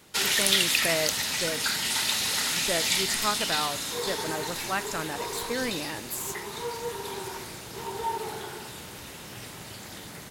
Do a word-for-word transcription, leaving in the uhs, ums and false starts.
things that that that you talk about, that when I reflect on that experience,